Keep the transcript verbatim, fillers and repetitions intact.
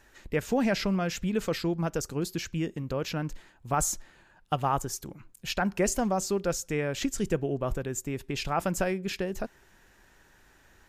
der vorher schon mal Spiele verschoben hat, das größte Spiel in Deutschland. Was erwartest du? Stand gestern war es so, dass der Schiedsrichterbeobachter des D F B Strafanzeige gestellt hat.